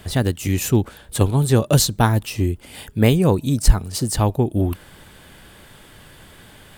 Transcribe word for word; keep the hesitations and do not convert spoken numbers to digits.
现在的局数总共只有二十八局，没有一场是超过五。